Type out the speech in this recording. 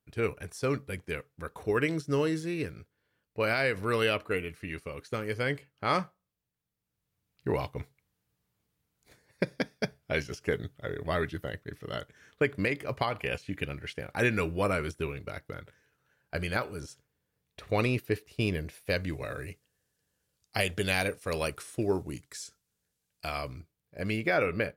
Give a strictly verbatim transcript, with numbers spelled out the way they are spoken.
too. And so like the recording's noisy, and boy, I have really upgraded for you folks, don't you think? Huh? You're welcome. I was just kidding. I mean, why would you thank me for that? Like, make a podcast you can understand. I didn't know what I was doing back then. I mean, that was twenty fifteen in February. I had been at it for like four weeks. Um, I mean, you got to admit,